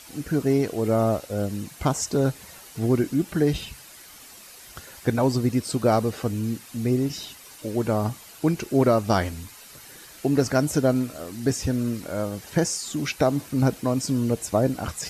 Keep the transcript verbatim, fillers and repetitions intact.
Püree oder ähm, Paste wurde üblich, genauso wie die Zugabe von Milch oder und oder Wein. Um das Ganze dann ein bisschen äh, festzustampfen, hat neunzehnhundertzweiundachtzig